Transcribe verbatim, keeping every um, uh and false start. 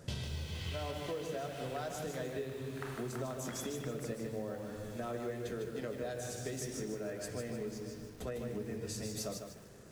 Now, of course, after the last thing I did was not sixteenth notes anymore. Now you enter, you know, that's basically what I explained was playing within the same subject.